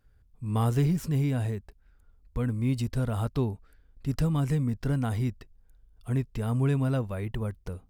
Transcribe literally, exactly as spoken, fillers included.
माझेही स्नेही आहेत, पण मी जिथं राहतो तिथं माझे मित्र नाहीत आणि त्यामुळे मला वाईट वाटतं.